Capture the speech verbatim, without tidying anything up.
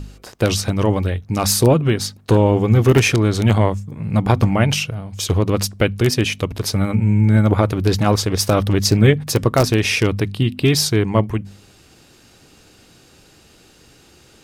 теж згенерований на Sotheby's, то вони вирішили за нього набагато менше, всього двадцять п'ять тисяч, тобто це не, не набагато відрізнялося від стартової ціни. Це показує, що такі кейси, мабуть,